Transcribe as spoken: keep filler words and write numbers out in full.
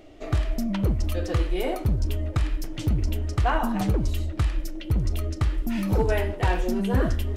دوتا دیگه و آخریش. خوبه درجا بزن.